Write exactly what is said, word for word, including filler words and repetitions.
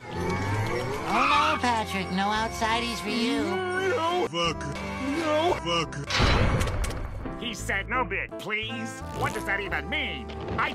Oh, no, Patrick. No outsidees for you. No, fuck. No, fuck. He said no bid, please. What does that even mean? I